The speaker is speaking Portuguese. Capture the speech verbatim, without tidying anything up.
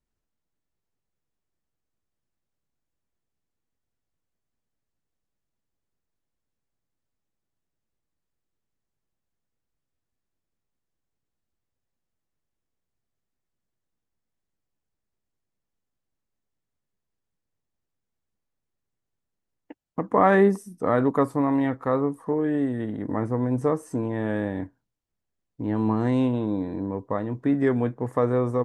Rapaz, a educação na minha casa foi mais ou menos assim. É... Minha mãe e meu pai não pediam muito para fazer as